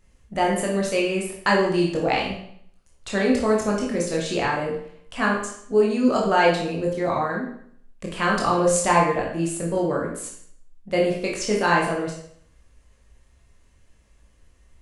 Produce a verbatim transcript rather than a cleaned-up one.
Then said Mercedes, "I will lead the way." Turning towards Monte Cristo, she added, "Count, will you oblige me with your arm?" The Count almost staggered at these simple words. Then he fixed his eyes on Mercedes.